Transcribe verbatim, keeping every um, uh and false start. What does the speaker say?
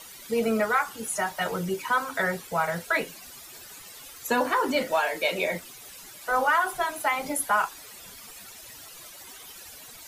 leaving the rocky stuff that would become Earth water-free. So how did water get here? For a while, some scientists thought